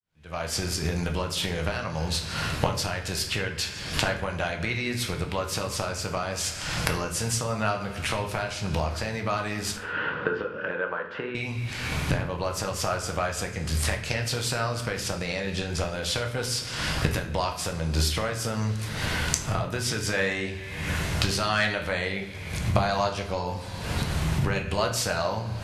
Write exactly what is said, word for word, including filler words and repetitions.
Devices in the bloodstream of animals. One scientist cured type one diabetes with a blood cell size device that lets insulin out in a controlled fashion, blocks antibodies. There's a, at M I T, they have a blood cell size device that can detect cancer cells based on the antigens on their surface. It then blocks them and destroys them. Uh, this is a design of a biological red blood cell